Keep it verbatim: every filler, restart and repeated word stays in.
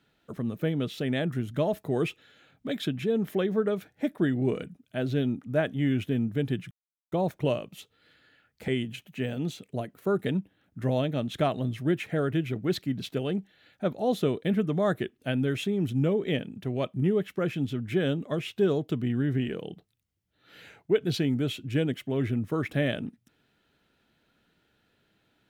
from the famous Saint Andrews Golf Course makes a gin flavored of hickory wood, as in that used in vintage golf clubs. Caged gins, like Firkin, drawing on Scotland's rich heritage of whiskey distilling, have also entered the market, and there seems no end to what new expressions of gin are still to be revealed. Witnessing this gin explosion firsthand,